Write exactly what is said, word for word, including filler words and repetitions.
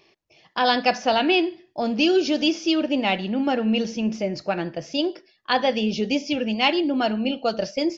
A l'encapçalament, on diu Judici ordinari número mil cinc-cents quaranta-cinc, ha de dir Judici ordinari número mil quatre-cents